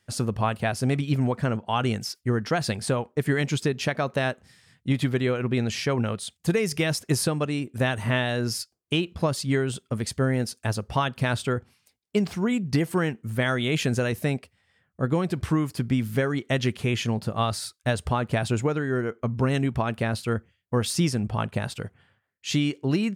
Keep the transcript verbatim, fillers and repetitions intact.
of the podcast and maybe even what kind of audience you're addressing. So if you're interested, check out that YouTube video. It'll be in the show notes. Today's guest is somebody that has eight plus years of experience as a podcaster in three different variations that I think are going to prove to be very educational to us as podcasters, whether you're a brand new podcaster or a seasoned podcaster. She leads